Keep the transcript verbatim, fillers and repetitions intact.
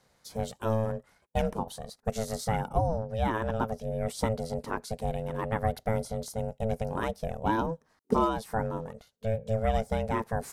his own impulses, which is to say, oh, yeah, I'm in love with you, your scent is intoxicating, and I've never experienced anything, anything like you. Well, pause for a moment. Do, do you really think after